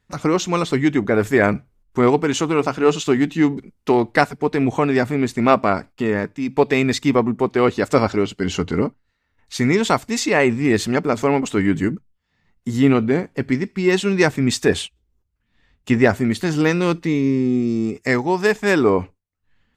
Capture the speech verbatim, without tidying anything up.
θα χρεώσουμε όλα στο YouTube κατευθείαν, που εγώ περισσότερο θα χρεώσω στο YouTube το κάθε πότε μου χώνει διαφήμιση στη μάπα και τι, πότε είναι skippable, πότε όχι, αυτά θα χρεώσω περισσότερο. Συνήθως αυτές οι ideas σε μια πλατφόρμα όπως το YouTube γίνονται επειδή πιέζουν διαφημιστές. Και οι διαφημιστές λένε ότι εγώ δεν θέλω